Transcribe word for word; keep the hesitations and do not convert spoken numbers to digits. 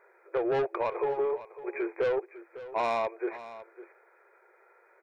The Woke on Hulu, which is dope. Um, this